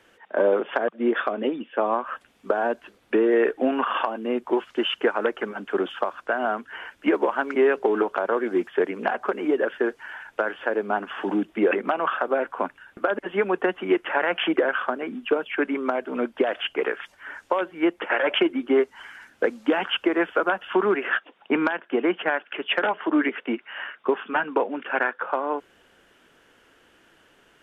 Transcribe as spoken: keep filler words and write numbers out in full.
فردی خانه ای ساخت، بعد به اون خانه گفتش که حالا که من تو رو ساختم بیا با هم یه قول و قراری بگذاریم، نکنه یه دفعه بر سر من فرود بیاری، منو خبر کن. بعد از یه مدتی یه ترکی در خانه ایجاد شد، این مرد اونو گچ گرفت، باز یه ترک دیگه و گچ گرفت و بعد فرو ریخت. این مرد گله کرد که چرا فرو ریختی؟ گفت من با اون ترک ها